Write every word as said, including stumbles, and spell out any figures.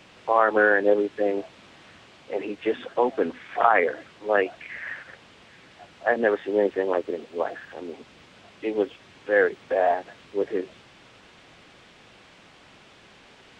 armor and everything, and he just opened fire. Like, I've never seen anything like it in his life. I mean, it was very bad with his